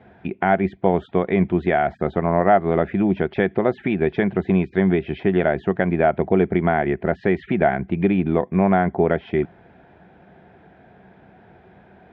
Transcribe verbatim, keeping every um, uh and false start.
ha risposto entusiasta. Sono onorato della fiducia, accetto la sfida. Il centro-sinistra invece sceglierà il suo candidato con le primarie tra sei sfidanti. Grillo non ha ancora scelto